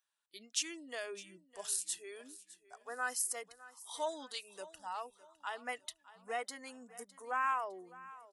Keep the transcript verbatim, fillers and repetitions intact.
Didn't you know, you Bosstoon, that when I said holding the plough, I meant reddening the ground?